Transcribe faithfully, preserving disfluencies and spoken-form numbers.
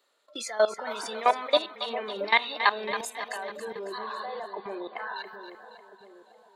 bautizado con ese nombre en homenaje a un destacado periodista de la comunidad.